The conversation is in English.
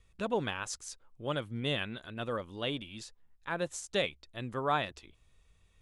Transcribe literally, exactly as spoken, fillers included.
Double masks, one of men, another of ladies, addeth state and variety.